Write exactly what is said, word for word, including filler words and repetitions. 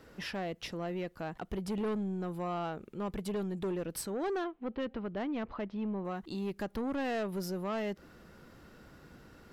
лишает человека определенного, ну, определенной доли рациона вот этого, да, необходимого, и которая вызывает